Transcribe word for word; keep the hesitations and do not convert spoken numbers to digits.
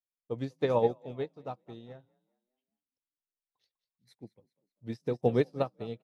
Eu visitei, ó, o Convento da Penha. Desculpa. Visitei o Convento da Penha, que